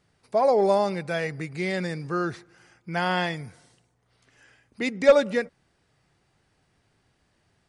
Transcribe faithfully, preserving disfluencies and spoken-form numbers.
Follow along as I begin in verse nine. Be diligent